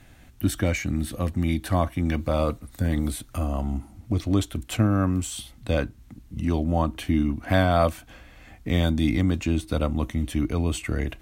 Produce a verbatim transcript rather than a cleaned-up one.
discussions of me talking about things um, with a list of terms that you'll want to have and the images that I'm looking to illustrate.